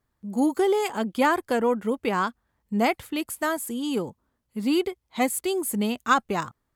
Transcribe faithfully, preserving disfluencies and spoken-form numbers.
ગૂગલે અગિયાર કરોડ રૂપિયા નેટફ્લિક્સના CEO read હેસ્ટિંગ્સને આપ્યા.